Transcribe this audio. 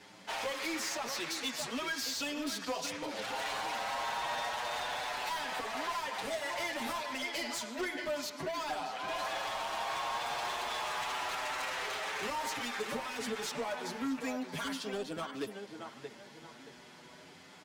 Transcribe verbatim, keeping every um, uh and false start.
From East Sussex, it's Lewis Sings Gospel. And from right here in Hackney, it's Reaper's Choir. Last week, the choirs were described as moving, passionate, and uplifting.